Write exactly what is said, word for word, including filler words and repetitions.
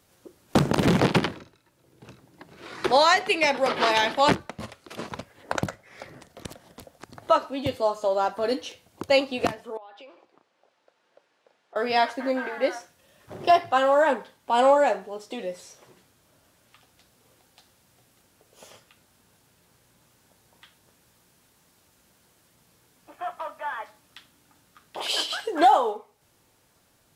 Well, I think I broke my iPod. Fuck, we just lost all that footage. Thank you guys for watching. Are we actually going to do this? Okay, final round. Final round. Let's do this. Oh, God. No.